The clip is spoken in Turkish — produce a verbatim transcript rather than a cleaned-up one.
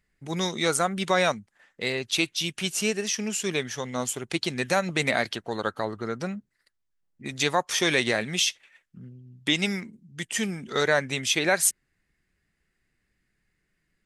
Bunu yazan bir bayan. E, ChatGPT'ye de şunu söylemiş ondan sonra. Peki neden beni erkek olarak algıladın? E, Cevap şöyle gelmiş. Benim bütün öğrendiğim şeyler